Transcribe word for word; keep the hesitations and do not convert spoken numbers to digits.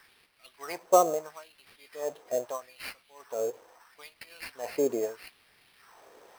Agrippa meanwhile defeated Antony's supporter Quintius Macidius